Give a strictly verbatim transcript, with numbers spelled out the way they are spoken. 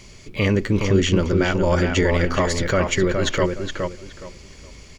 and the conclusion of the Matt Lawhead journey across the country with this girl.